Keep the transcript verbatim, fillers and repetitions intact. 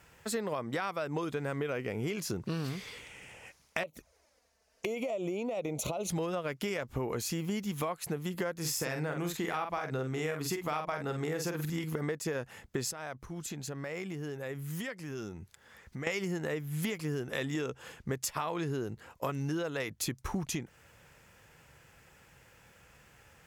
også indrømme, jeg har været imod den her midterregering hele tiden. Mm-hmm. At ikke alene er det en træls måde at regere på, at sige, vi er de voksne, vi gør det sande, og nu skal I arbejde noget mere. Hvis I ikke vil arbejde noget mere, så er det, fordi I ikke vil være med til at besejre Putin, så maligheden er i virkeligheden, maligheden er i virkeligheden allieret med tavligheden og nederlaget til Putin.